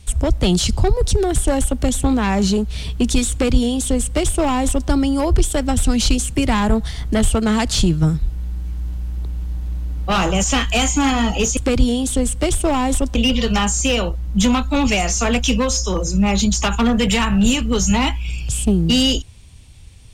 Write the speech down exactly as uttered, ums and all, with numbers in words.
potente. Como que nasceu essa personagem e que experiências pessoais ou também observações te inspiraram nessa narrativa? Olha, essa, essa esse experiências pessoais, o livro nasceu de uma conversa. Olha que gostoso, né? A gente está falando de amigos, né? Sim. E